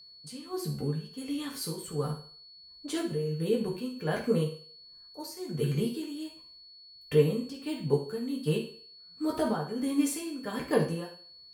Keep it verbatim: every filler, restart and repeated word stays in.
مجھے اس بوڑھی کے لیے افسوس ہوا جب ریلوے بکنگ کلرک نے اسے دہلی کے لیے ٹرین ٹکٹ بک کرنے کے متبادل دینے سے انکار کر دیا۔